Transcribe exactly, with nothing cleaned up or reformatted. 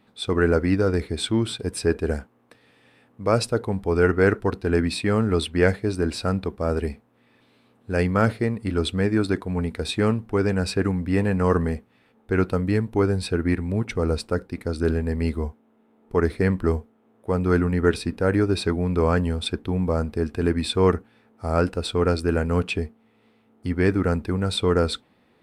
sobre la vida de Jesús, etcétera. Basta con poder ver por televisión los viajes del Santo Padre. La imagen y los medios de comunicación pueden hacer un bien enorme, pero también pueden servir mucho a las tácticas del enemigo. Por ejemplo, cuando el universitario de segundo año se tumba ante el televisor a altas horas de la noche y ve durante unas horas